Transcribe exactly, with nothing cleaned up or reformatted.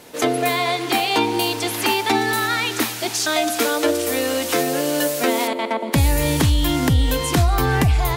Shines from a true, true friend.